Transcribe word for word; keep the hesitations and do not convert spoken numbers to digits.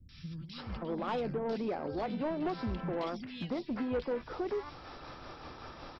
Reliability are what you're looking for. This vehicle couldn't...